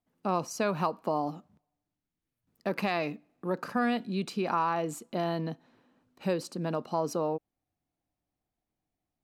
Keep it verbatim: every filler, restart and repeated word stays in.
Oh, so helpful. Okay, recurrent U T Is in postmenopausal.